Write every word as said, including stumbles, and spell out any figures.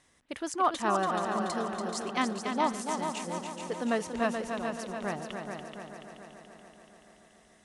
It was not, however, until towards the end of the last century that the most perfect dogs were bred.